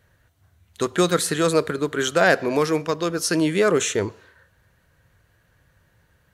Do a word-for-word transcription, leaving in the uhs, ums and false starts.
то Петр серьезно предупреждает, мы можем уподобиться неверующим,